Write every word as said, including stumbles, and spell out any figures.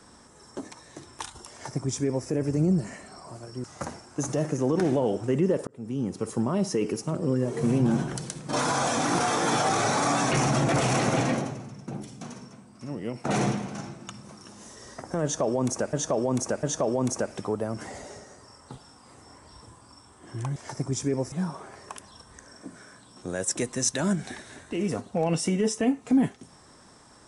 I think we should be able to fit everything in there. All I gotta do. This deck is a little low. They do that for convenience, but for my sake, it's not really that convenient. There we go. And I just got one step. I just got one step. I just got one step to go down. I think we should be able to go. Let's get this done. Diesel, want to see this thing? Come here.